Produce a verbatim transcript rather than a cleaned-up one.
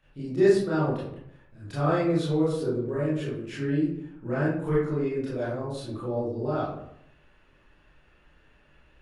He dismounted, and tying his horse to the branch of a tree, ran quickly into the house and called aloud.